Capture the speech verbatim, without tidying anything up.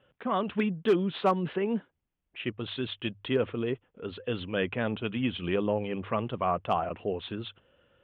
"Can't we do something?" she persisted tearfully, as Esme cantered easily along in front of our tired horses.